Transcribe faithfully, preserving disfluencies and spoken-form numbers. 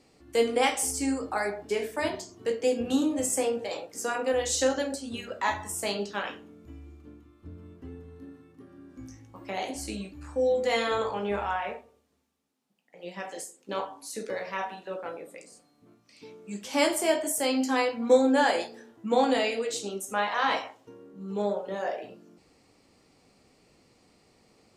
The next two are different, but they mean the same thing. So I'm going to show them to you at the same time. Okay, so you pull down on your eye and you have this not super happy look on your face. You can say at the same time mon œil, mon œil, which means my eye, mon œil.